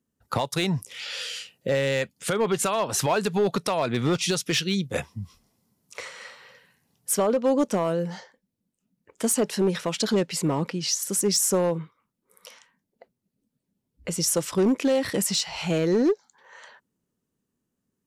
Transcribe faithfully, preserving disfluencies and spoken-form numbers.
Katrin, äh, fangen wir jetzt an. Das Waldenburger Tal, wie würdest du das beschreiben? Das Waldenburger Tal, das hat für mich fast ein bisschen etwas Magisches. Das ist so, es ist so freundlich, es ist hell.